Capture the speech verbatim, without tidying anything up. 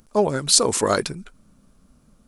Oh, I am so frightened.